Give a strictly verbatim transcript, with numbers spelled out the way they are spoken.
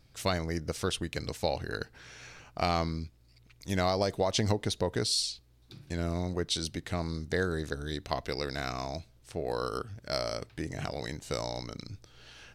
finally the first weekend of fall here. Um, you know, I like watching Hocus Pocus, you know, which has become very, very popular now for uh, being a Halloween film. And